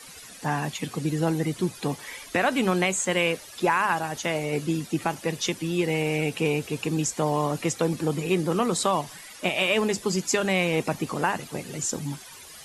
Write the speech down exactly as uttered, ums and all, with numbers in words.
Uh, cerco di risolvere tutto, però di non essere chiara, cioè di, di far percepire che, che, che mi sto, che sto implodendo, non lo so, è, è un'esposizione particolare quella, insomma.